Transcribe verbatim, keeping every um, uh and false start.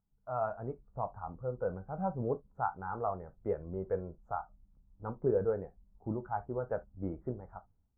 เอ่ออันนี้สอบถามเพิ่มเติมนะครับถ้าสมมุติสระน้ำเราเนี่ยเปลี่ยนมีเป็นสระน้ำเกลือด้วยเนี่ยคุณลูกค้าคิดว่าจะดีขึ้นไหมครับ